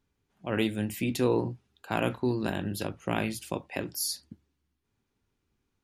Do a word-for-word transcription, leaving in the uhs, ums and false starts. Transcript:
or even fetal karakul lambs are prized for pelts.